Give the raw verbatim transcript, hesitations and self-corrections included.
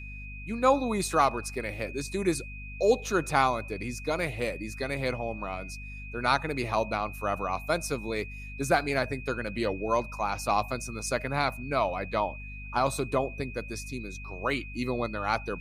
You know Luis Robert's going to hit. This dude is ultra talented. He's going to hit. He's going to hit home runs. They're not going to be held down forever offensively. Does that mean I think they're going to be a world-class offense in the second half? No, I don't. I also don't think that this team is great, even when they're at their